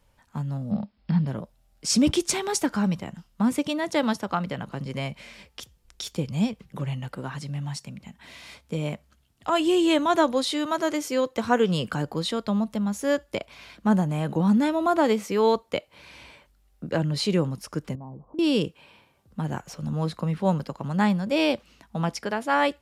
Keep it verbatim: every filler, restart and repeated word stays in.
あのなんだろう締め切っちゃいましたかみたいな、満席になっちゃいましたかみたいな感じでき来てね、ご連絡が初めましてみたいな。で、あ、いえいえ、まだ募集まだですよって、春に開講しようと思ってますって、まだねご案内もまだですよって、あの資料も作ってないし、まだその申し込みフォームとかもないのでお待ちくださいって